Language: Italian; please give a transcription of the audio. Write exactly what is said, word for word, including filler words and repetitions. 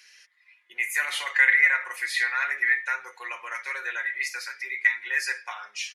Iniziò la sua carriera professionale diventando collaboratore della rivista satirica inglese Punch.